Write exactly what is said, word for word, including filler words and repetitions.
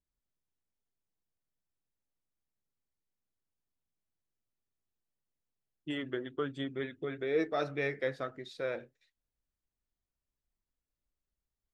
जी बिल्कुल जी बिल्कुल, मेरे पास भी एक ऐसा किस्सा है।